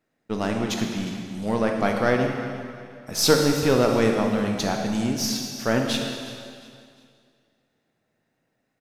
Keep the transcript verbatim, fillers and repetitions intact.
Your language could be more like bike riding. I certainly feel that way about learning Japanese, French,